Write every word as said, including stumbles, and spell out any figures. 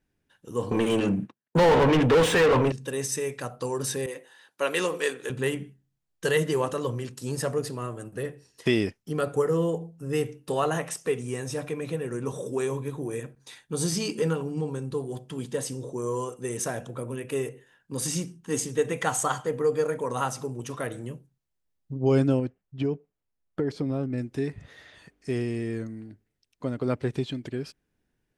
dos mil, no, dos mil doce, dos mil trece, catorce. Para mí el, el- el Play tres llegó hasta el dos mil quince aproximadamente. Sí, Y me acuerdo de todas las experiencias que me generó y los juegos que jugué. No sé si en algún momento vos tuviste así un juego de esa época con el que, no sé si te, si te, te casaste, pero que recordás así con mucho cariño. bueno, yo personalmente, em, con la, con la PlayStation tres.